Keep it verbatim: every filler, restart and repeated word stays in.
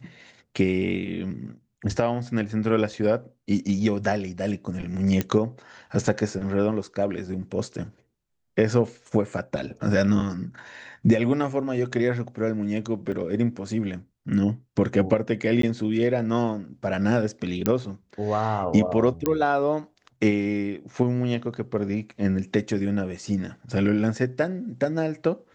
que mm, estábamos en el centro de la ciudad y, y yo dale y dale con el muñeco hasta que se enredan los cables de un poste. Eso fue fatal. O sea, no, de alguna forma yo quería recuperar el muñeco, pero era imposible, ¿no? Porque aparte que alguien subiera, no, para nada es peligroso. Wow, Y por wow. otro lado, eh, fue un muñeco que perdí en el techo de una vecina. O sea, lo lancé tan, tan alto